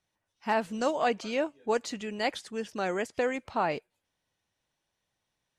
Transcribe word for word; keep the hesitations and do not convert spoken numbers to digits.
Have no idea what to do next with my Raspberry Pi.